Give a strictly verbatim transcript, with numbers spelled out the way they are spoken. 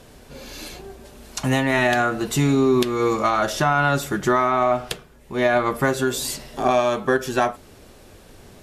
And then we have the two uh, Shanas for draw. We have a Professor uh, Birch's op.